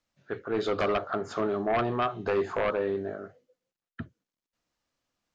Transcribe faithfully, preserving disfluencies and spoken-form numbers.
È preso dalla canzone omonima dei Foreigner.